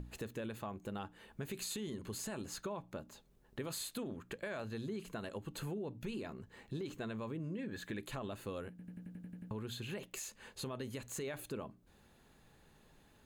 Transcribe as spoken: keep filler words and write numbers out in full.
efter elefanterna, men fick syn på sällskapet. Det var stort, ödleliknande och på två ben, liknande vad vi nu skulle kalla för Horus Rex, som hade gett sig efter dem.